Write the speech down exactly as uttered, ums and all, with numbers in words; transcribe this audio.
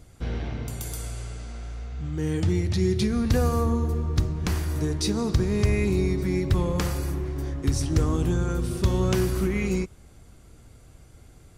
Mary, did you know that your baby boy is Lord of all creation?